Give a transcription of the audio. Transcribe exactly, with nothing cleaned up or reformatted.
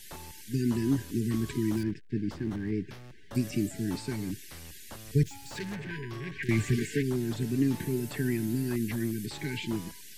London, November twenty-ninth to December eighth, eighteen forty-seven, which signified a victory for the followers of the new proletarian line during the discussion of